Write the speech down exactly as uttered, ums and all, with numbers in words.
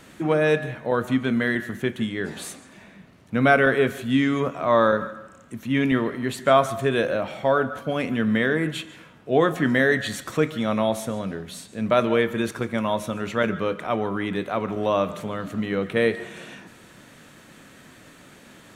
Wed, or if you've been married for fifty years. No matter if you are, if you and your, your spouse have hit a, a hard point in your marriage, or if your marriage is clicking on all cylinders. And by the way, if it is clicking on all cylinders, write a book. I will read it. I would love to learn from you, okay?